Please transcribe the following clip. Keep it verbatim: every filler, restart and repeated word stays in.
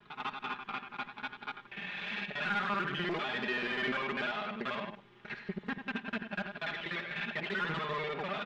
I did, no doubt.